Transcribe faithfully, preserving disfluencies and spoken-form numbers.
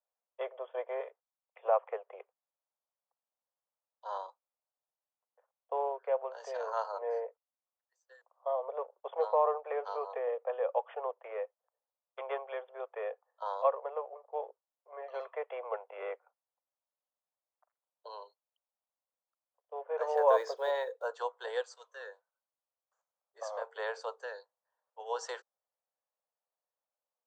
एक दूसरे के खिलाफ खेलती है। हाँ तो क्या बोलते हैं हाँ, उसमें हाँ मतलब उसमें फॉरेन प्लेयर्स भी होते हैं, पहले ऑक्शन होती है, इंडियन प्लेयर्स भी होते हैं और मतलब उनको मिलजुल के टीम बनती है एक। तो फिर वो तो इसमें जो प्लेयर्स होते हैं इसमें प्लेयर्स होते हैं वो सिर्फ